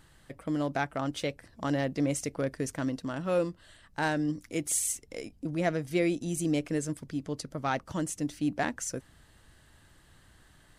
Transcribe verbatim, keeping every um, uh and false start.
a criminal background check on a domestic worker who's come into my home. Um, it's we have a very easy mechanism for people to provide constant feedback. So